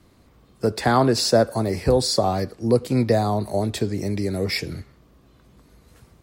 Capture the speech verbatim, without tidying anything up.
The town is set on a hillside looking down onto the Indian Ocean.